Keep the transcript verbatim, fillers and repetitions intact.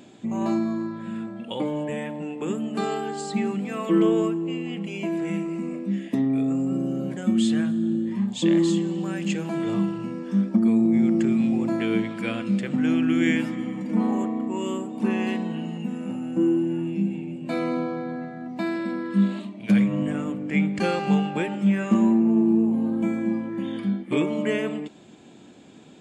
Mộng đẹp bơ ngơ siêu nhau lối đi về, ngỡ đâu rằng sẽ giữ mãi trong lòng câu yêu thương muôn đời càng thêm lưu luyến một thuở bên người. Ngày nào tình thơ mộng bên nhau hướng đêm